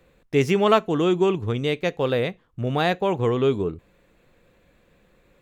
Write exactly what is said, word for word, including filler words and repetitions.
তেজীমলা কলৈ গল ঘৈণীয়েকে কলে মোমায়েকৰ ঘৰলৈ গল